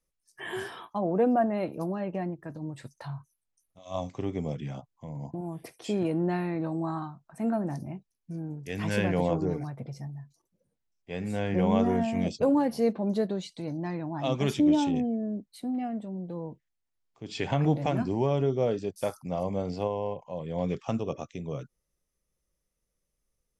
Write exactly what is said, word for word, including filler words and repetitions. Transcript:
아, 오랜만에 영화 얘기하니까 너무 좋다. 아, 그러게 말이야. 어, 어, 특히 지- 옛날 영화 생각나네. 음, 다시 옛날 봐도 좋은 영화들, 영화들이잖아. 옛날 영화들 옛날 중에서, 영화지, 범죄도시도 옛날 영화 아, 아닌가? 그렇지, 그렇지. 십 년, 십 년 정도 그렇지. 안 한국판 됐나? 느와르가 이제 딱 나오면서, 어, 영화의 판도가 바뀐 것 같아.